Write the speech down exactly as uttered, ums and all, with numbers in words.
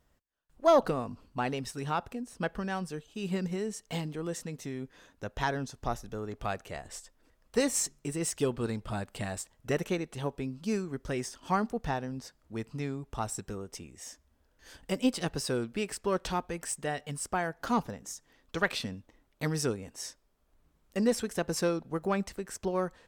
Welcome! My name is Lee Hopkins, my pronouns are he, him, his, and you're listening to the Patterns of Possibility podcast. This is a skill-building podcast dedicated to helping you replace harmful patterns with new possibilities. In each episode, we explore topics that inspire confidence, direction, and resilience. In this week's episode, we're going to explore